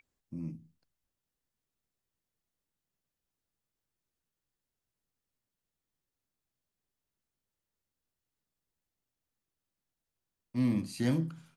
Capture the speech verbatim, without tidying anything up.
嗯，嗯，行，